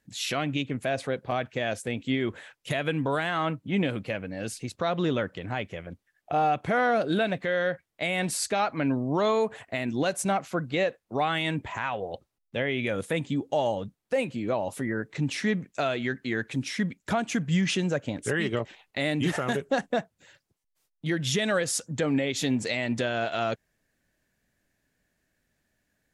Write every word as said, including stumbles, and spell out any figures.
Sean Geek and Fast Rep podcast. Thank you. Kevin Brown. You know who Kevin is. He's probably lurking. Hi, Kevin. Uh, Per Lineker and Scott Monroe. And let's not forget Ryan Powell. There you go. Thank you all. Thank you all for your contrib uh, your your contrib contributions. I can't speak. There you go. And you found it. Your generous donations and uh, uh